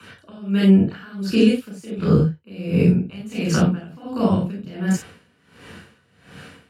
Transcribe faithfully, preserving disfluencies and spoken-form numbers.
Og man har måske lidt forsimplet øh, antagelser om, hvad der foregår, og hvem det er, man